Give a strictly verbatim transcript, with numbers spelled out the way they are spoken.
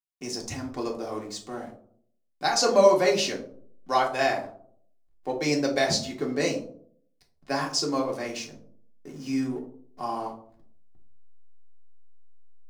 is a temple of the Holy Spirit. That's a motivation right there for being the best you can be. That's a motivation that you are